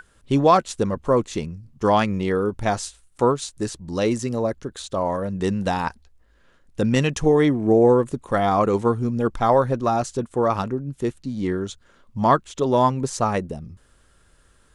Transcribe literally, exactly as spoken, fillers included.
He watched them approaching, drawing nearer past first this blazing electric star and then that. The minatory roar of the crowd, over whom their power had lasted for a hundred and fifty years, marched along beside them.